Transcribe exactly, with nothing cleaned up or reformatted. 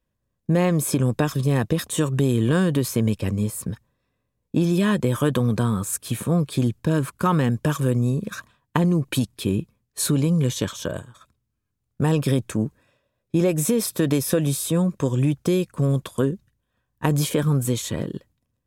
Même si l'on parvient à perturber l'un de ces mécanismes, il y a des redondances qui font qu'ils peuvent quand même parvenir à nous piquer, souligne le chercheur. Malgré tout, il existe des solutions pour lutter contre eux à différentes échelles.